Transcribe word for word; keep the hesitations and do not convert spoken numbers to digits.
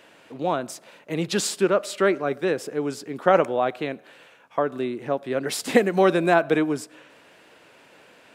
once, and he just stood up straight like this. It was incredible. I can't hardly help you understand it more than that, but it was